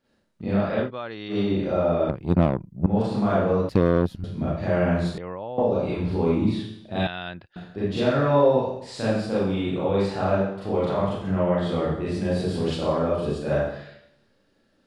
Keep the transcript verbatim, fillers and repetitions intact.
You know, everybody, uh, you know, most of my relatives, my parents, they were all employees. And the general sense that we always had towards entrepreneurs or businesses or startups is that